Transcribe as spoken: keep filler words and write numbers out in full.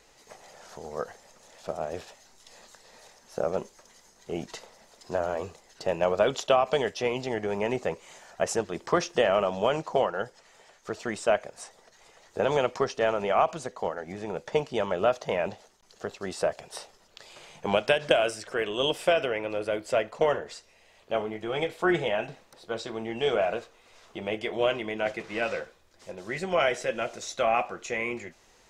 four, five, seven, eight, nine, ten. Now without stopping or changing or doing anything, I simply push down on one corner for three seconds. Then I'm going to push down on the opposite corner using the pinky on my left hand for three seconds. And what that does is create a little feathering on those outside corners. Now when you're doing it freehand, especially when you're new at it, you may get one, you may not get the other. And the reason why I said not to stop or change or